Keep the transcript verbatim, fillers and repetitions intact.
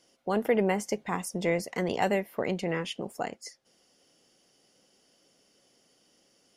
one for domestic passengers and the other for international flights.